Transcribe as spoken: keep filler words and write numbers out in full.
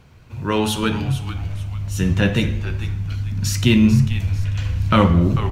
Rosewood Synthetic Skin 二胡。